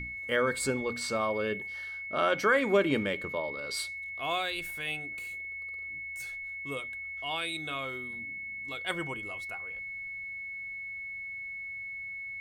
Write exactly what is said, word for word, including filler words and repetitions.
Eriksson looks solid. Uh, Dre, what do you make of all this? I think... Look, I know... Like, everybody loves Dario.